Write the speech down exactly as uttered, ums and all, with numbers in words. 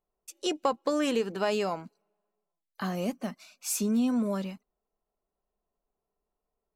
И поплыли вдвоем. А это синее море.